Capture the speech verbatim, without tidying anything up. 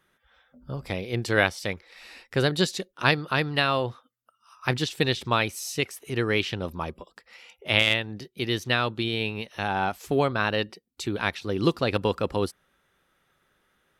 Okay, interesting. Because I'm just I'm I'm now I've just finished my sixth iteration of my book, and it is now being uh, formatted to actually look like a book opposed